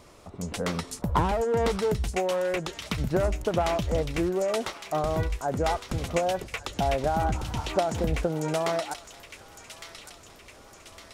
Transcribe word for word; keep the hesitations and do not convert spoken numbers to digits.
I rode this board just about everywhere. Um, I dropped some cliffs. I got stuck in some gnarly.